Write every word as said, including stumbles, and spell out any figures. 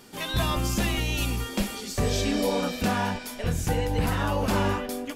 Love scene. She said she wanna fly, and I said how high.